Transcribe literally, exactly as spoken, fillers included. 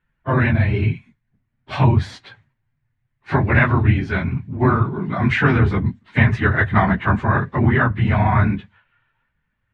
are in a post, for whatever reason, we're, I'm sure there's a fancier economic term for it, but we are beyond